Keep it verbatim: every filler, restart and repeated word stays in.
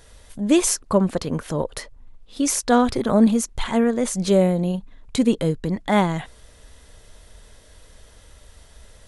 This comforting thought, he started on his perilous journey to the open air.